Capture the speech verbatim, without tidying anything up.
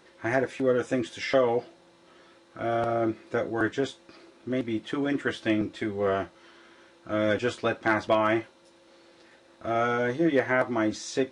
I had a few other things to show uh, that were just maybe too interesting to uh, uh, just let pass by. Uh, here you have my SIG